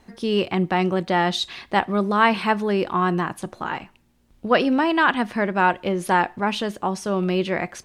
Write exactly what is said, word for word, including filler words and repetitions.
Turkey and Bangladesh that rely heavily on that supply. What you might not have heard about is that Russia is also a major exporter